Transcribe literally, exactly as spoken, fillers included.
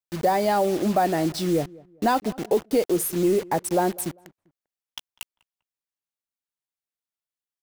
ọdịda anyanwụ mba Naịjirịa n'akụkụ oke osimiri Atlantic.